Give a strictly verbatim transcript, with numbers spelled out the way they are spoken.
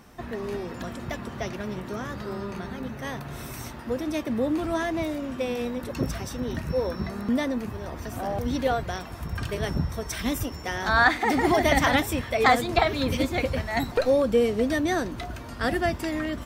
하고 뭐 뚝딱뚝딱 이런 일도 하고 막 하니까 뭐든지 하여튼 몸으로 하는 데는 조금 자신이 있고 겁나는 부분은 없었어요. 오히려 막 내가 더 잘할 수 있다. 아. 누구보다 잘할 수 있다. 이런 자신감이 있으셨구나. 어, 네. 왜냐면 아르바이트를